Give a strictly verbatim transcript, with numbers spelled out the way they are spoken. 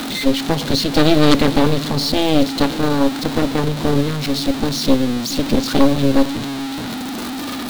Je pense que si tu arrives avec un permis français et que tu n'as pas, pas le permis colombien, je sais pas si, si tu es très loin du bateau.